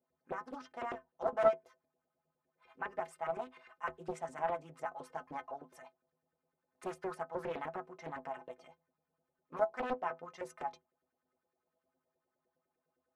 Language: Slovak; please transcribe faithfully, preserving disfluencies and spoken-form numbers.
Matruška, obed. Magda vstane a ide sa zaradiť za ostatné ovce. Cestou sa pozrie na papuče na parapete. Mokré papuče skač.